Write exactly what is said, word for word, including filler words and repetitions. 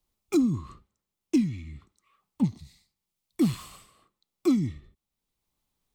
Ooh, ooh, ooh, ooh, ooh.